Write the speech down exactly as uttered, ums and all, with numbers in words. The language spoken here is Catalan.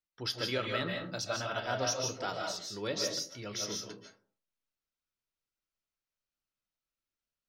Posteriorment es van agregar dos portals, l'oest i el sud.